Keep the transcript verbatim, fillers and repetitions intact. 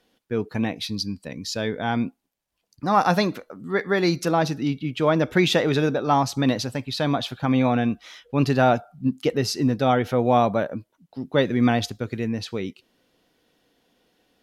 build connections and things. So, um, no, I think re- really delighted that you, you joined. I appreciate it was a little bit last minute. So thank you so much for coming on, and wanted to get this in the diary for a while, but great that we managed to book it in this week.